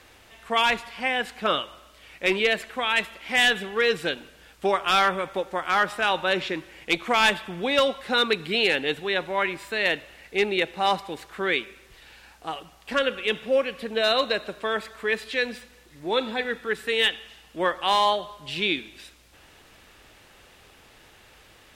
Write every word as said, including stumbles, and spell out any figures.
Christ has come. And yes, Christ has risen for our, for, for our salvation. And Christ will come again, as we have already said in the Apostles' Creed. Uh, kind of important to know that the first Christians, one hundred percent were all Jews.